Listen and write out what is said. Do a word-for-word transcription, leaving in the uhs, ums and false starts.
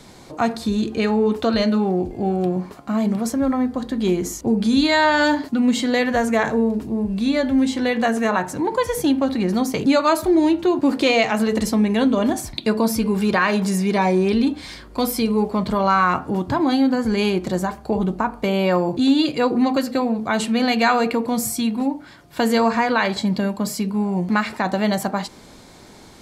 Aqui eu tô lendo o, o... Ai, não vou saber o nome em português. O Guia do Mochileiro das Ga... o, o Guia do Mochileiro das Galáxias. Uma coisa assim em português, não sei. E eu gosto muito porque as letras são bem grandonas. Eu consigo virar e desvirar ele. Consigo controlar o tamanho das letras, a cor do papel. E eu, uma coisa que eu acho bem legal é que eu consigo fazer o highlight. Então eu consigo marcar, tá vendo essa parte?